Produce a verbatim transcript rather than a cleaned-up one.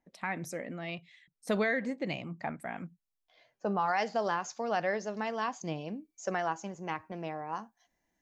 time, certainly. So where did the name come from? So Mara is the last four letters of my last name. So my last name is McNamara.